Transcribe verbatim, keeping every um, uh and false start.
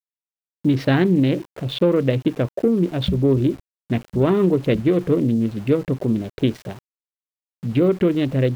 ni saa nne kasoro dakika kumi asubuhi na kiwango cha joto ni nyuzi joto kumi na tisa. Joto linatarajiwa